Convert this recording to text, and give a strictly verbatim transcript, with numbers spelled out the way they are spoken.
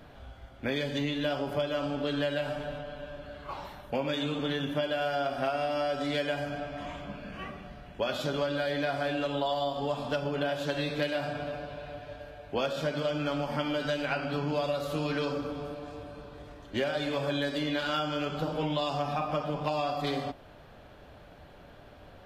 من يهده الله فلا مضل له ومن يضلل فلا هادي له، وأشهد أن لا إله إلا الله وحده لا شريك له، وأشهد أن محمدًا عبده ورسوله. يا أيها الذين آمنوا اتقوا الله حق تقاته